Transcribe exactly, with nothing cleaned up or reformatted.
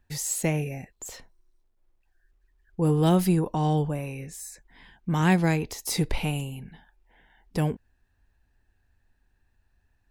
say it. Will love you always, my right to pain. Don't